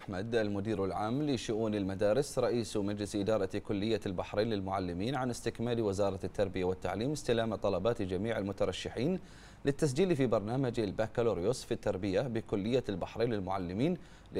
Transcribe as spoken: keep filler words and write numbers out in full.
أحمد المدير العام لشؤون المدارس رئيس مجلس إدارة كلية البحرين للمعلمين عن استكمال وزارة التربية والتعليم استلام طلبات جميع المترشحين للتسجيل في برنامج البكالوريوس في التربية بكلية البحرين للمعلمين